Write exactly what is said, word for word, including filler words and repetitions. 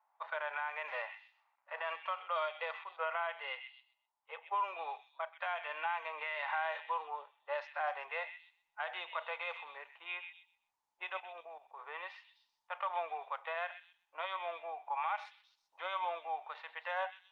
wofere nange nde eɗen toɗɗo ɗe fuɗɗorade e ɓurgu battade nange nge ha e ɓurgu destade nge adi ko tege fu mercure ɗiɗoɓo ngu ko Vénus tatoɓo ngu ko Terre noyoɓo ngu ko Mars joyoɓo ngu ko Jupiter